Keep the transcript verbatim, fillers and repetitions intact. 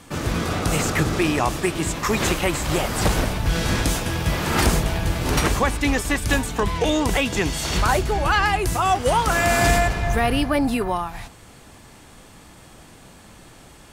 This could be our biggest creature case yet. Requesting assistance from all agents. Microwave or wallet! Ready when you are.